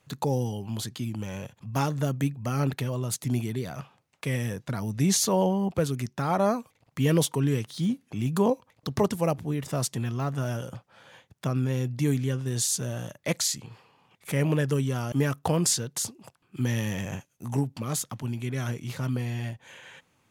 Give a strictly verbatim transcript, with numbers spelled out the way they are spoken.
Tiko musiki me banda big band que elas tinigeria. Que traudiso, peso guitarra, piano escolhido aqui, ligo. Tu pronto para poder estar stinelada tane dio iliades uh, exi. Que é uma doia minha concert me grupo mas apo Nigeria iha me